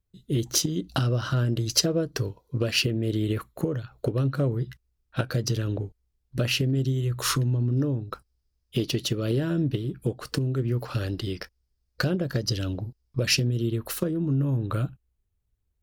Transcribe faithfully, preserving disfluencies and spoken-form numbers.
eki abahandiiki abato bashemereire kukora kuba nkawe akagira ngu bashemereire kushoma munonga ekyo kibayambe okutunga ebyokuhandiika kandi akagira ngu bashemereire kufayo munonga